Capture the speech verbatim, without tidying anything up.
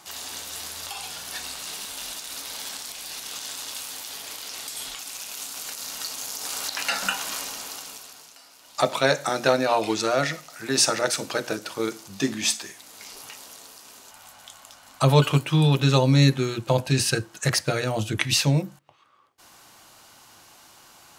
Après un dernier arrosage, les Saint-Jacques sont prêts à être dégustés. À votre tour désormais de tenter cette expérience de cuisson.